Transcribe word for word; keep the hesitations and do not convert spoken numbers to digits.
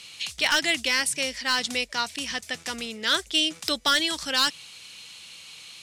कि अगर गैस के इखराज में काफ़ी हद तक कमी ना की तो पानी और खुराक